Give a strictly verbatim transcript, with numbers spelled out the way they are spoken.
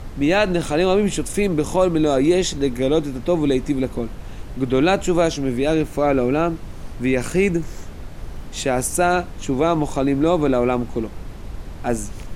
מיד נחלים רבים שוטפים בכל מלוא היש לגלות את הטוב ולהיטיב לכל. גדולה תשובה שמביאה רפואה לעולם, ויחיד שעשה תשובה מוחלים לו ולעולם כולו. אז